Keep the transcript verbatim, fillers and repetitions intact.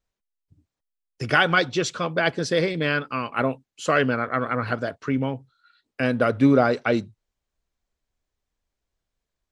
The guy might just come back and say, "Hey, man, uh, I don't. Sorry, man, I, I don't. I don't have that primo." And uh, dude, I, I,